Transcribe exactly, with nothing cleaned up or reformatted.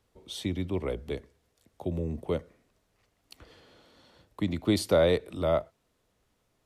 si ridurrebbe comunque. Quindi questa è la